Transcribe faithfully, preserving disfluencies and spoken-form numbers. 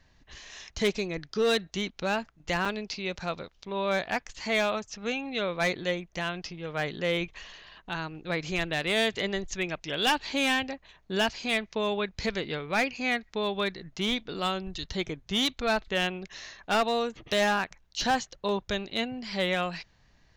Taking a good deep breath down into your pelvic floor. Exhale, swing your right leg down to your right leg, um, right hand that is, and then swing up your left hand, left hand forward, pivot your right hand forward, deep lunge. Take a deep breath in, elbows back, chest open, inhale.